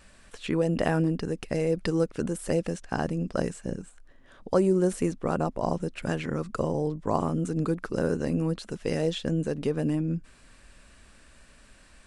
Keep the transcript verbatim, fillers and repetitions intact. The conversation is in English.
She went down into the cave to look for the safest hiding places, while Ulysses brought up all the treasure of gold, bronze, and good clothing which the Phaeacians had given him.